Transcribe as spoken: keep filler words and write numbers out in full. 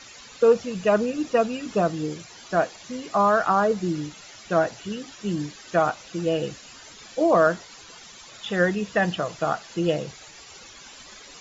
Go to w w w dot triv dot g c dot c a or charity central dot c a.